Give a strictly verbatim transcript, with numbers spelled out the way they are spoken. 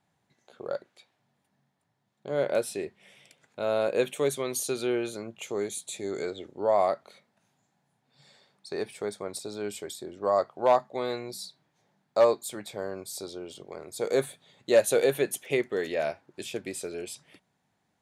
Correct. Alright, I see. Uh, if choice one is scissors and choice two is rock, so if choice one is scissors, choice two is rock, rock wins, else return scissors wins. So if, yeah, so if it's paper, yeah, it should be scissors.